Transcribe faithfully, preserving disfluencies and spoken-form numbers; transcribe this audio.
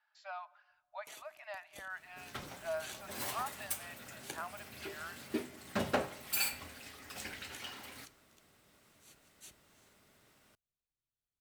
So what you're looking at here is, uh, so the top image is how it appears.